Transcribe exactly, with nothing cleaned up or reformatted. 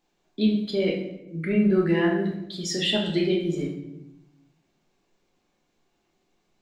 Ilkay Gundogan qui se charge d'égaliser.